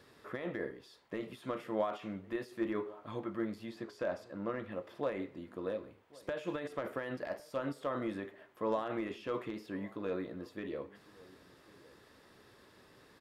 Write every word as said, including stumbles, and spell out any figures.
Cranberries. Thank you so much for watching this video. I hope it brings you success in learning how to play the ukulele. Special thanks to my friends at Sunstar Music for allowing me to showcase their ukulele in this video.